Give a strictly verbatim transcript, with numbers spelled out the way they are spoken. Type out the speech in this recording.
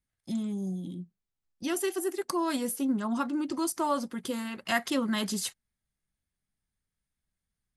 E, e eu sei fazer tricô, e assim, é um hobby muito gostoso, porque é aquilo, né, de tipo,